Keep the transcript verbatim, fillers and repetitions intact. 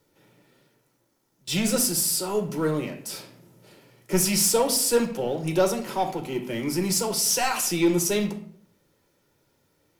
Jesus is so brilliant because he's so simple, he doesn't complicate things, and he's so sassy in the same.